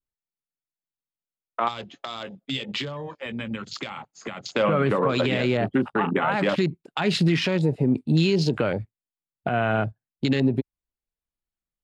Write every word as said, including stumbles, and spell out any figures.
Uh, uh, yeah, Joe, and then there's Scott. Scott Stone. Joe Joe Scott, yeah, yeah. yeah. I, guys, I actually, yeah. I used to do shows with him years ago. Uh, you know, in the